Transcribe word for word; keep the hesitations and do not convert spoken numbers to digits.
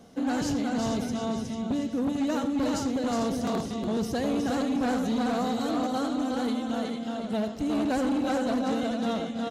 نشناسا بگویم بشناسا حسینم مزینا قتیلا